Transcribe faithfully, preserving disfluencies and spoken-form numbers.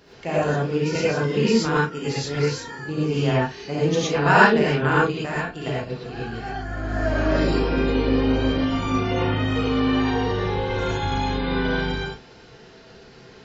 que l'iniciés el turisme i després vindria la indústria naval, l'aeronàutica i la petroquímica.